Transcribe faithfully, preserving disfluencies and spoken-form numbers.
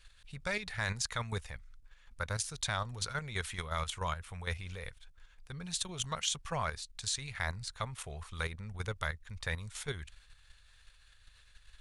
He bade Hans come with him, but as the town was only a few hours' ride from where he lived, the minister was much surprised to see Hans come forth laden with a bag containing food.